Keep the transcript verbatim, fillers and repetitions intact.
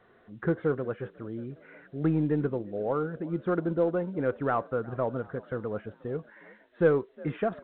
Cook Serve Delicious three leaned into the lore that you'd sort of been building, you know, throughout the, the development of Cook Serve Delicious two. So is Chef's